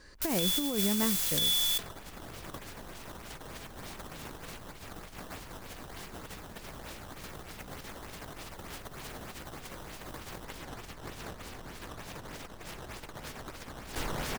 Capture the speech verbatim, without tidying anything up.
Pray, who are your masters?